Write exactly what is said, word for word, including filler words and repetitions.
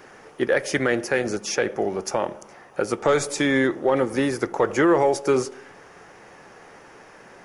it actually maintains its shape all the time. As opposed to one of these, the Quadura holsters,